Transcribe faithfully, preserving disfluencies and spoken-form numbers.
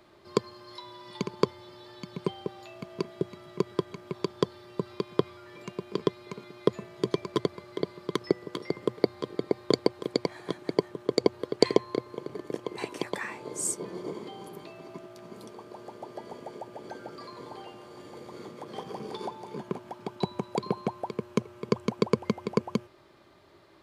Thank you, guys.